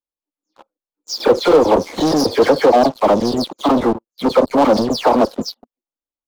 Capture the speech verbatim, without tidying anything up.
Cette œuvre puise sur référence dans la musique hindoue, notamment la musique carnatique.